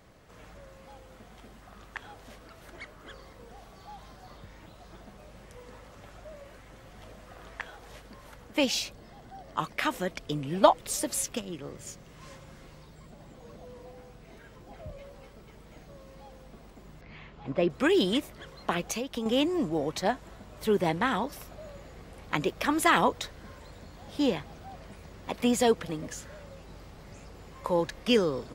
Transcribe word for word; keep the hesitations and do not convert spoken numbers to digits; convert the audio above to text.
Fish are covered in lots of scales. And they breathe by taking in water through their mouth, and it comes out here at these openings called gills.